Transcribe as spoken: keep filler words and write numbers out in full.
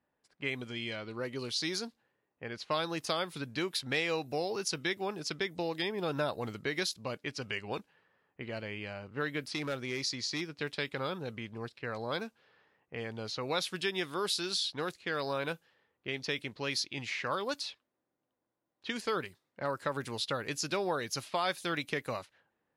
game of the uh, the regular season. And it's finally time for the Duke's Mayo Bowl. It's a big one. It's a big bowl game. You know, not one of the biggest, but it's a big one. You got a uh, very good team out of the A C C that they're taking on. That'd be North Carolina. And uh, so West Virginia versus North Carolina. Game taking place in Charlotte. two thirty. Our coverage will start. It's a, don't worry, it's a five thirty kickoff.